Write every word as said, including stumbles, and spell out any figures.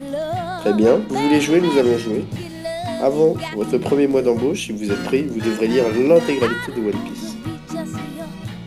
Très bien. Vous voulez jouer? Nous allons jouer. Avant votre premier mois d'embauche, si vous êtes pris, vous devrez lire l'intégralité de One Piece.